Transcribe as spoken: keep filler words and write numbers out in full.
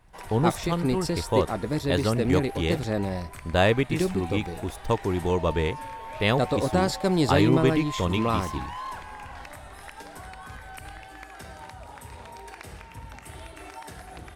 অনুষ্ঠানটোৰ শেষত এজন ব্যক্তিয়ে ডায়েবেটিছ ৰোগীক সুস্থ কৰিবৰ বাবে তেওঁ কিছু আয়ুৰ্বেদিক টনিক দিছিল।